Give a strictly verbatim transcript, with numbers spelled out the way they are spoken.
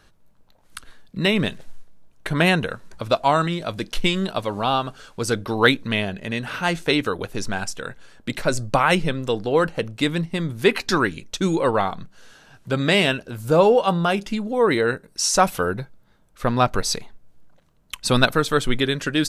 Naaman, commander of the army of the king of Aram, was a great man and in high favor with his master, because by him the Lord had given him victory to Aram. The man, though a mighty warrior, suffered from leprosy. So in that first verse, we get introduced